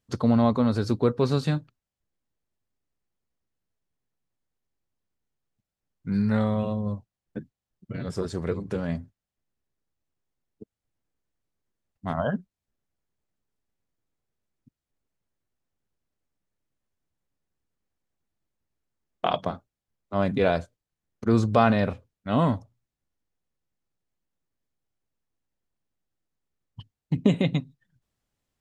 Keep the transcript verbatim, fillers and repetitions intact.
¿Cómo no va a conocer su cuerpo, socio? No. Bueno, socio, pregúnteme. A ver. Papa. No, mentiras. Bruce Banner. No.